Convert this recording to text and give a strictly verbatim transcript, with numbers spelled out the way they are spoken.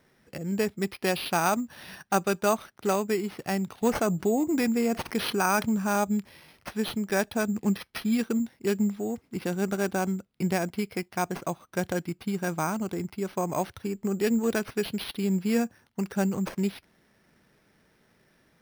Ende mit der Scham, aber doch, glaube ich, ein großer Bogen, den wir jetzt geschlagen haben zwischen Göttern und Tieren irgendwo. Ich erinnere dann, in der Antike gab es auch Götter, die Tiere waren oder in Tierform auftreten und irgendwo dazwischen stehen wir und können uns nicht